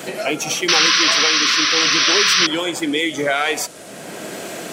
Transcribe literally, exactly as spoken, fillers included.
A gente estima ali que a gente vai investir em torno de dois milhões e meio de reais